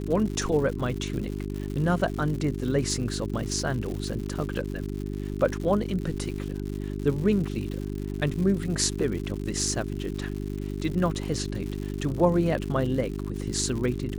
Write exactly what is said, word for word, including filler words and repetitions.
One tore at my tunic, another undid the lacings of my sandals and tugged at them, but one in particular, the ringleader and moving spirit of this savage attack, did not hesitate to worry at my leg with his serrated